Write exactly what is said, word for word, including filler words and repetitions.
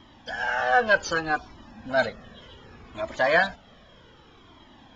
sangat-sangat menarik. Nggak percaya?